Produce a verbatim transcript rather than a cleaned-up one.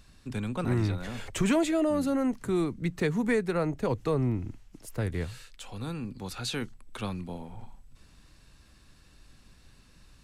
되는 건 아니잖아요. 음. 조정식 아나운서는 음. 그 밑에 후배들한테 어떤 스타일이에요? 저는 뭐 사실 그런 뭐